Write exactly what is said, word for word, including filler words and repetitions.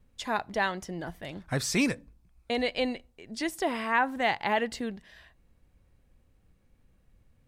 chopped down to nothing. I've seen it. And and just to have that attitude,